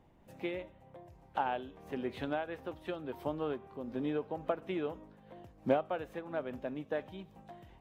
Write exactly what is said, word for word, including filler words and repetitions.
que al seleccionar esta opción de fondo de contenido compartido, me va a aparecer una ventanita aquí.